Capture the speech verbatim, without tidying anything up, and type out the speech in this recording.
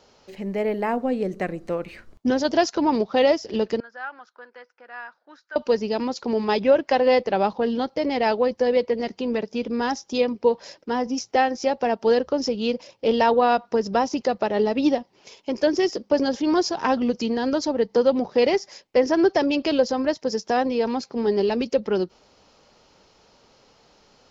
defender el agua y el territorio. Nosotras como mujeres lo que nos dábamos cuenta es que era justo, pues digamos, como mayor carga de trabajo el no tener agua y todavía tener que invertir más tiempo, más distancia para poder conseguir el agua pues básica para la vida. Entonces, pues nos fuimos aglutinando sobre todo mujeres, pensando también que los hombres pues estaban, digamos, como en el ámbito productivo.